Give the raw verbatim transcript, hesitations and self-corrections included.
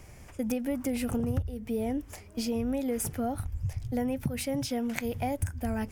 Ce début de journée, eh bien, j'ai aimé le sport. L'année prochaine, j'aimerais être dans la